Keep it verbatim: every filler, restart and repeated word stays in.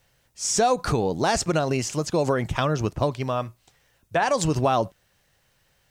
So cool. Last but not least, let's go over encounters with Pokemon. Battles with wild